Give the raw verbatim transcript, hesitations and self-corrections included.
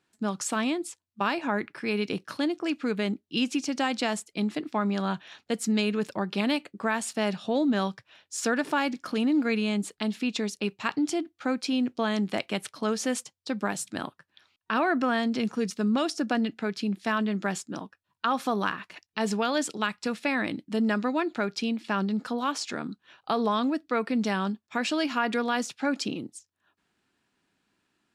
Milk Science by Heart created a clinically proven, easy-to-digest infant formula that's made with organic, grass-fed whole milk, certified clean ingredients, and features a patented protein blend that gets closest to breast milk. Our blend includes the most abundant protein found in breast milk, alpha-lac, as well as lactoferrin, the number one protein found in colostrum, along with broken down, partially hydrolyzed proteins.